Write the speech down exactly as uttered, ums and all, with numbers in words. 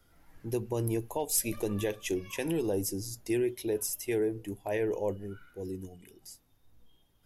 The Bunyakovsky conjecture generalizes Dirichlet's theorem to higher-order polynomials.